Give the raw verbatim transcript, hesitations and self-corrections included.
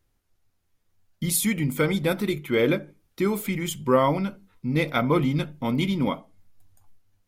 Issu d'une famille d'intellectuels, Theophilus Brown naît à Moline, en Illinois.